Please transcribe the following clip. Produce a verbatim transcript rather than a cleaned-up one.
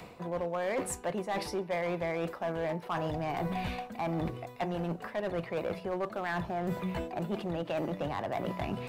little words, but he's actually very, very clever and funny man, and I mean incredibly creative. He'll look around him and he can make anything out of anything.